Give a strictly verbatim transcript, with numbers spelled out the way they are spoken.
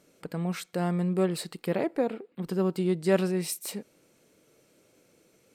Потому что Минбёль все-таки рэпер. Вот эта вот ее дерзость